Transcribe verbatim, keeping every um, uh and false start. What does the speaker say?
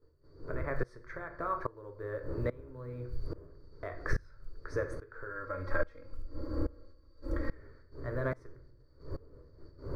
but I have to subtract off a little bit, namely x, because that's the curve I'm touching. And then I